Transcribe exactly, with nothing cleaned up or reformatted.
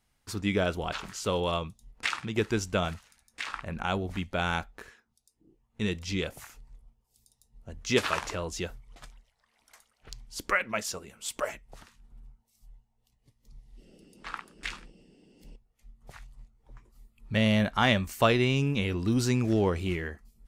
with you guys watching. So um, let me get this done, and I will be back in a jiff. A jiff, I tells you. Spread mycelium, spread. Man, I am fighting a losing war here.